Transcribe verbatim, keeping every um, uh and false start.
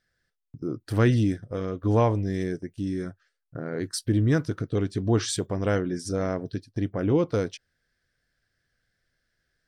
твои э, главные такие э, эксперименты, которые тебе больше всего понравились за вот эти три полета.